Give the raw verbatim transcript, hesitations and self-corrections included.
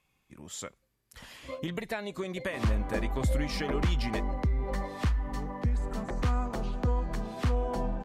virus. Il britannico Independent ricostruisce l'origine